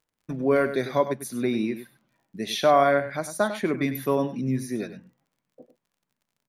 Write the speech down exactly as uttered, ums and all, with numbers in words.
Where the hobbits live, The Shire has actually been filmed in New Zealand.